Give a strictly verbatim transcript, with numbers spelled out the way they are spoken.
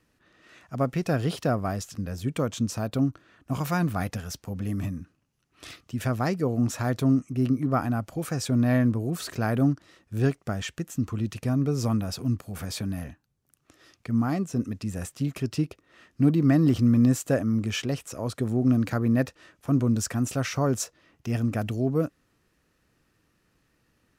Aber Peter Richter weist in der Süddeutschen Zeitung noch auf ein weiteres Problem hin. Die Verweigerungshaltung gegenüber einer professionellen Berufskleidung wirkt bei Spitzenpolitikern besonders unprofessionell. Gemeint sind mit dieser Stilkritik nur die männlichen Minister im geschlechtsausgewogenen Kabinett von Bundeskanzler Scholz, deren Garderobe